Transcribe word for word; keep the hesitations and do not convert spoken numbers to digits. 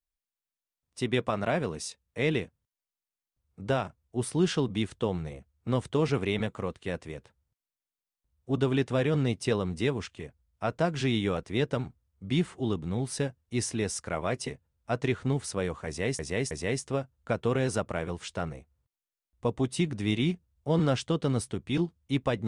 «Тебе понравилось, Элли?» «Да», — услышал Биф томный, но в то же время кроткий ответ. Удовлетворенный телом девушки, а также ее ответом, Биф улыбнулся и слез с кровати, отряхнув свое хозяйство, которое заправил в штаны. По пути к двери он на что-то наступил и поднял